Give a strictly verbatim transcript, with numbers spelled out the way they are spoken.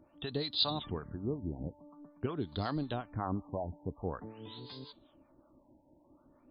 up-to-date software for your unit, go to Garmin dot com slash support.